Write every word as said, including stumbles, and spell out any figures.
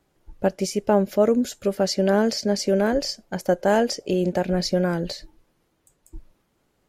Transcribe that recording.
Participa en fòrums professionals nacionals, estatals i internacionals.